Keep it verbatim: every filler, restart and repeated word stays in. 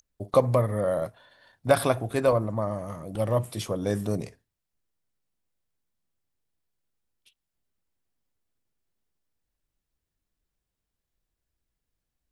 وتكبر آه، دخلك وكده، ولا ما جربتش، ولا ايه الدنيا؟